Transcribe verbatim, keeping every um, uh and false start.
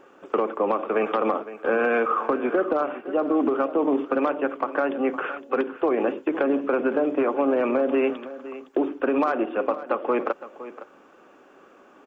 сродкаў масавай інфармацыі. Э, хоць гэта я быў бы гатовы ўспрымаць як паказнік прыстойнасці, калі прэзідэнт і ягоныя медыі ўспрымаліся пад такой